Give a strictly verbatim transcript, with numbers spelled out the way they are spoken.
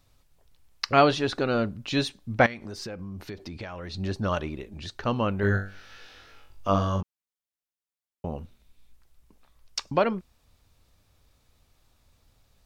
I was just going to just bank the seven hundred fifty calories and just not eat it and just come under. Um, but I'm